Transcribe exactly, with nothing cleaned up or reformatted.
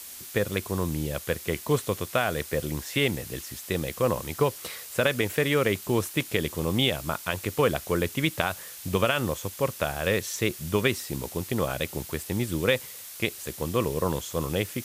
per l'economia, perché il costo totale per l'insieme del sistema economico sarebbe inferiore ai costi che l'economia, ma anche poi la collettività, dovranno sopportare se dovessimo continuare con queste misure che, secondo loro, non sono né efficaci